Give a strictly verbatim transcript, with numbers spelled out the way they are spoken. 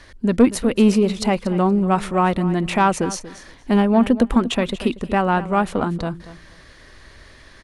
The boots were easier to take a long, rough ride in than trousers, and I wanted the poncho to keep the Ballard rifle under.